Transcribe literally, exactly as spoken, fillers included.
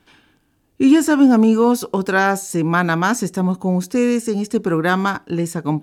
Y ya saben, amigos, otra semana más estamos con ustedes en este programa. Les acompaña